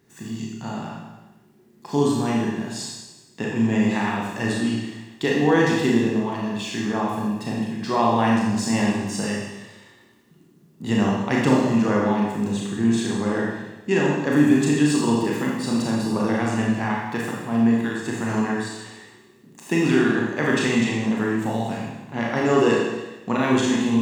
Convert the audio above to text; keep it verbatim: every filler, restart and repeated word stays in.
the uh, closed-mindedness that we may have as we get more educated in the wine industry. We often tend to draw lines in the sand and say, you know, I don't enjoy wine from this producer, where, you know, every vintage is a little different. Sometimes the weather has an impact, different winemakers, different owners. Things are ever changing and ever evolving. I, I know that when I was drinking